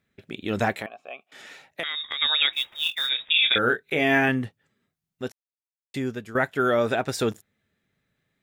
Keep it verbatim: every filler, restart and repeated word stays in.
me, you know, that kind of thing. And, and let's do the director of episode